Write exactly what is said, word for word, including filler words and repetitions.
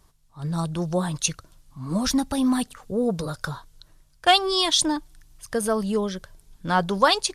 А на одуванчик можно поймать облако? Конечно, сказал ежик. На одуванчик